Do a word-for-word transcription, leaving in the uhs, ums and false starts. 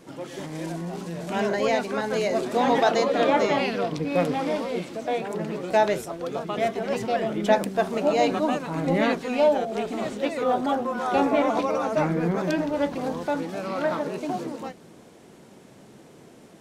Manda Yari, manda Yari. ¿Cómo va dentro de cabeza? Chaque par me que hay como.